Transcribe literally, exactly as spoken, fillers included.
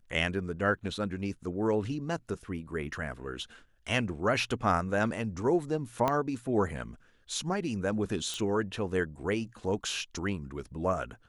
And in the darkness underneath the world he met the three gray travelers, and rushed upon them, and drove them far before him, smiting them with his sword till their gray cloaks streamed with blood.